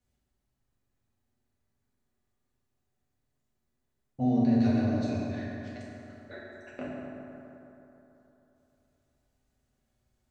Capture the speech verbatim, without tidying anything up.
어, 네, 당연하죠.